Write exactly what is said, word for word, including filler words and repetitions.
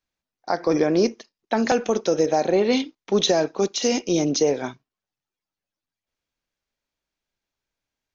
Acollonit, tanca el portó de darrere, puja al cotxe i engega.